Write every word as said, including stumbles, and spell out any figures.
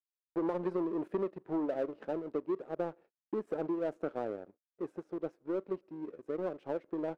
wir machen wie so einen Infinity Pool eigentlich rein und der geht aber bis an die erste Reihe. Ist es so, dass wirklich die Sänger und Schauspieler